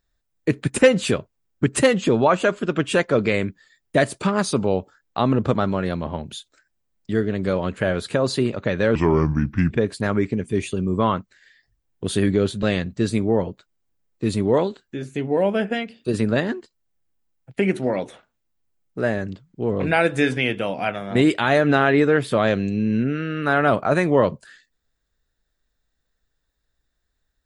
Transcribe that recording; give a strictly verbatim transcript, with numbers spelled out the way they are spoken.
It's potential. Potential. Watch out for the Pacheco game. That's possible. I'm going to put my money on Mahomes. You're going to go on Travis Kelce. Okay, there's our M V P picks. Now we can officially move on. We'll see who goes to land. Disney World. Disney World? Disney World, I think. Disneyland? I think it's World. Land. World. I'm not a Disney adult. I don't know. Me, I am not either, so I am, I don't know. I think World.